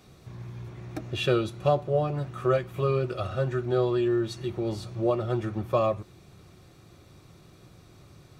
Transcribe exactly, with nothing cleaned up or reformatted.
It shows pump one, correct fluid, one hundred milliliters equals one hundred five.